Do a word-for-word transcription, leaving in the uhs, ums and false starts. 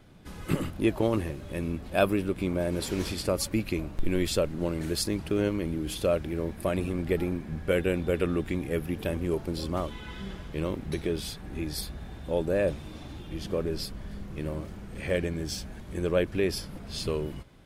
ये कौन है? And average looking man, as soon as he starts speaking, you know, you start wanting listening to him, and you start, you know, finding him getting better and better looking every time he opens his mouth, you know, because he's all there. He's got his, you know, head in his in the right place. So